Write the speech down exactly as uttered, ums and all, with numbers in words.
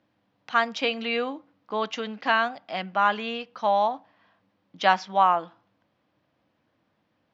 Pan Cheng Lui Goh Choon Kang and Balli Kaur Jaswal